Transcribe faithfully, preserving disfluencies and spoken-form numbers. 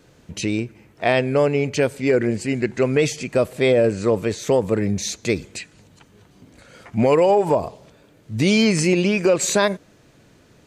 and non-interference in the domestic affairs of a sovereign state. Moreover, these illegal sanctions